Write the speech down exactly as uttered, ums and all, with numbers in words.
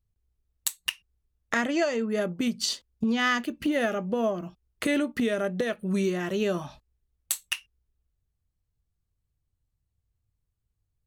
Aryo i wi abic nya ki pyeraboro kelo pyeradek wiye aryo.